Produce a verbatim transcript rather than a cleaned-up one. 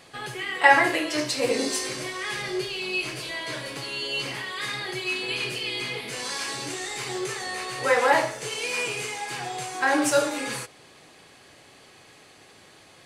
Everything just changed. Wait, what? I'm so confused.